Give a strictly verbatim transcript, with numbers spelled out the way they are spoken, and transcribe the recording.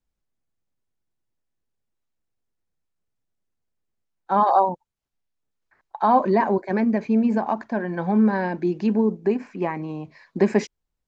اه اه اه لا، وكمان ده في ميزة اكتر ان هم بيجيبوا الضيف، يعني ضيف